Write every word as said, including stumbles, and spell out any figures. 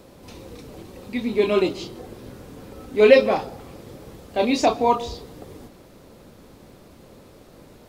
giving your knowledge, your labor. Can you support